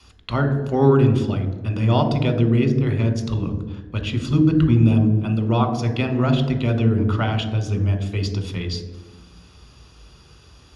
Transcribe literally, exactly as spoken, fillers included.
Dart forward in flight, and they all together raised their heads to look, but she flew between them, and the rocks again rushed together and crashed as they met face to face.